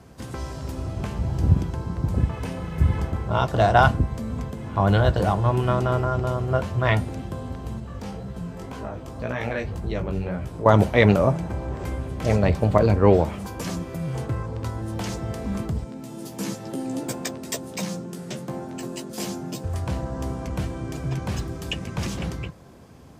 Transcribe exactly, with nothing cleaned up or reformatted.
Đó, cứ để đó, hồi nữa nó tự động nó nó nó nó nó, nó, nó ăn. Rồi, cho nó ăn ở đây. Bây giờ mình qua một em nữa. Em này không phải là rùa.